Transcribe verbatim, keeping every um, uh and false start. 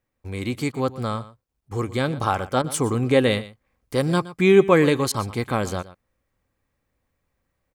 अमेरिकेक वतना भुरग्यांक भारतांत सोडून गेलें तेन्ना पीळ पडले गो सामके काळजाक.